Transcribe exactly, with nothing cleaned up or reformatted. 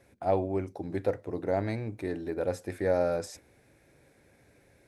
اول كمبيوتر بروجرامينج اللي درست فيها